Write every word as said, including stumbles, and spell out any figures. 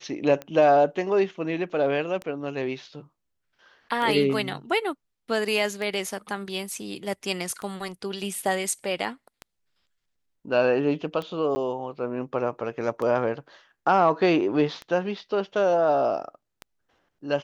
Sí, la, la tengo disponible para verla, pero no la he visto. Ay, Eh, bueno, bueno, podrías ver esa también si la tienes como en tu lista de espera. Dale, ahí te paso también para, para que la puedas ver. Ah, ok, ¿ves- ¿te has visto esta, la